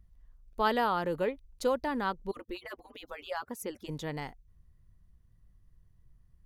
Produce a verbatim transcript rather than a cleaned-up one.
பல ஆறுகள் சோட்டா நாக்பூர் பீடபூமி வழியாக செல்கின்றன.